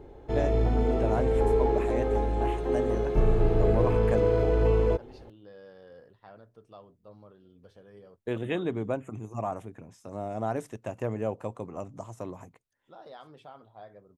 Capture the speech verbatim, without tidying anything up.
انت عايز تشوف حب حياتي من الناحيه التانيه ده؟ طب ما اروح اتكلم. تخليش ال- الحيوانات تطلع وتدمر البشرية والكلام ده. الغل بيبان في الهزار على فكره، بس انا انا عرفت انت هتعمل ايه، وكوكب الارض ده حصل له حاجه. لا يا عم، مش هعمل حاجة.